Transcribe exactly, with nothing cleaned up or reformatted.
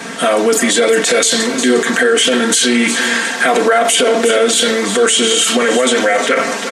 uh, with these other tests and do a comparison and see how the wrap cell does and versus when it wasn't wrapped up.